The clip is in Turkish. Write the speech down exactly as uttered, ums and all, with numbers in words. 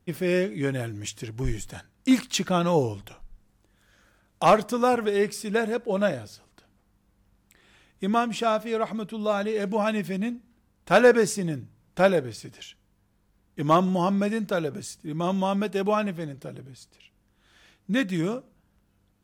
vazifeye yönelmiştir bu yüzden. İlk çıkan o oldu. Artılar ve eksiler hep ona yazıldı. İmam Şafii rahmetullahi aleyh Ebu Hanife'nin talebesinin talebesidir. İmam Muhammed'in talebesidir. İmam Muhammed Ebu Hanife'nin talebesidir. Ne diyor?